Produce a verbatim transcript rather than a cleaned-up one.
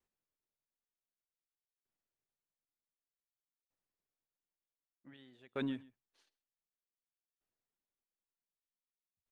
Oui, j'ai connu.